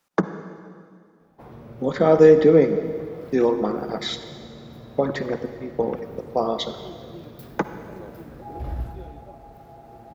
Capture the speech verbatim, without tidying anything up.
What are they doing? The old man asked, pointing at the people in the plaza.